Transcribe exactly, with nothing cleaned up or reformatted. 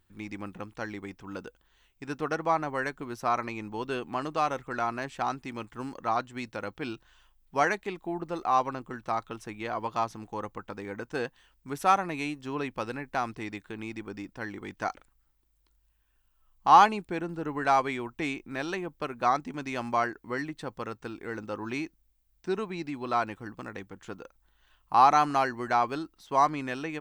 நீதிமன்றம் தள்ளி வைத்துள்ளது. இது தொடர்பான வழக்கு விசாரணையின் போது மனுதாரர்களான சாந்தி மற்றும் ராஜ்வி தரப்பில் வழக்கில் கூடுதல் ஆவணங்கள் தாக்கல் செய்ய அவகாசம் கோரப்பட்டதை அடுத்து விசாரணையை ஜூலை பதினெட்டாம் தேதிக்கு நீதிபதி தள்ளி வைத்தார். ஆணி பெருந்திருவிழாவையொட்டி நெல்லையப்பர் காந்திமதி அம்பாள் வெள்ளிச்சப்பரத்தில் எழுந்தருளி திருவீதி உலா நிகழ்வு நடைபெற்றது. ஆறாம் நாள் விழாவில் சுவாமி நெல்லைய